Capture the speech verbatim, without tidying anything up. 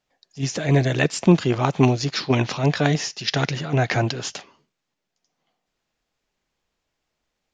Sie ist eine der letzten privaten Musikschulen Frankreichs, die staatlich anerkannt ist.